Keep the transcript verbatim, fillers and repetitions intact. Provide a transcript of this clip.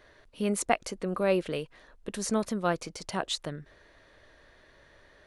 He inspected them gravely, but was not invited to touch them.